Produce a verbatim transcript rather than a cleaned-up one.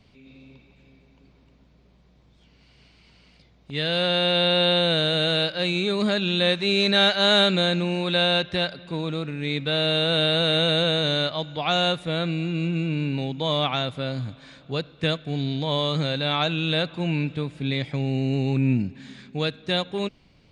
يا أيها الذين آمنوا لا تأكلوا الربا أضعافا مضاعفة واتقوا الله لعلكم تفلحون. واتقوا